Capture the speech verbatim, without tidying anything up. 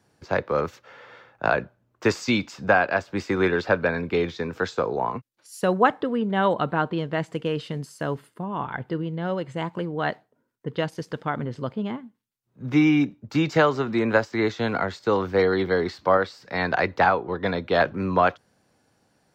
type of uh, deceit that S B C leaders had been engaged in for so long. So what do we know about the investigation so far? Do we know exactly what the Justice Department is looking at? The details of the investigation are still very, very sparse, and I doubt we're going to get much